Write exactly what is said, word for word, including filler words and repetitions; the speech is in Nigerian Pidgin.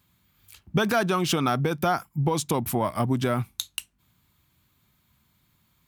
Berger Junction na better bus stop for Abuja.